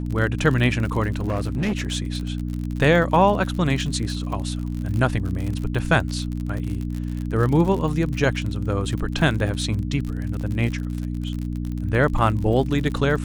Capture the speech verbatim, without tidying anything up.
where determination according to laws of nature ceases. There, all explanation ceases also, and nothing remains but defense, that is, the removal of the objections of those who pretend to have seen deeper into the nature of things, and thereupon boldly declare